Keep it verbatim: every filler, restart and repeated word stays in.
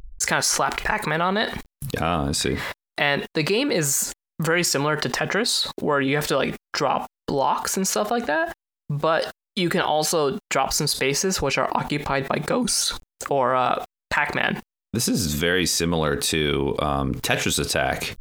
it's kind of slapped Pac-Man on it. Ah, I see. And the game is very similar to Tetris, where you have to like drop blocks and stuff like that, but you can also drop some spaces which are occupied by ghosts or uh, Pac-Man. This is very similar to um, Tetris Attack,